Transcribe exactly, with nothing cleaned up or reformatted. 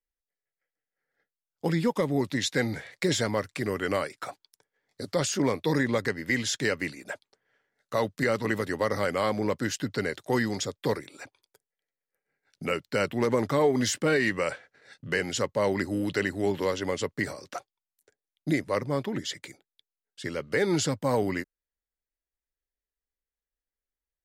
Oli jokavuotisten kesämarkkinoiden aika, ja Tassulan torilla kävi vilske ja vilinä. Kauppiaat olivat jo varhain aamulla pystyttäneet kojunsa torille. Näyttää tulevan kaunis päivä, Bensa Pauli huuteli huoltoasemansa pihalta. Niin varmaan tulisikin, sillä Bensa Pauli